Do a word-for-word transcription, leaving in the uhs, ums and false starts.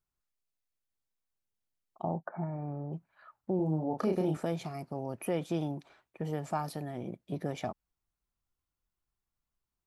OK，嗯，我可以跟你分享一个我最近就是发生的一个小。